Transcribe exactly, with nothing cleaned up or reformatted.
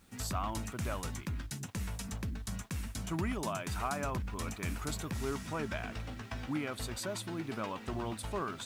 sound fidelity. To realize high output and crystal clear playback, we have successfully developed the world's first